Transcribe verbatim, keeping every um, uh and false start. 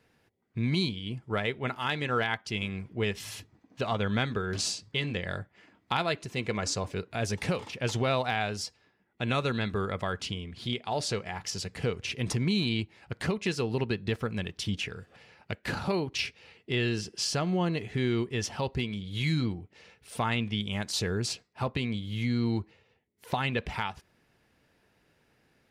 me, right, when I'm interacting with the other members in there, I like to think of myself as a coach, as well as another member of our team. He also acts as a coach. And to me, a coach is a little bit different than a teacher. A coach is someone who is helping you find the answers, helping you find a path.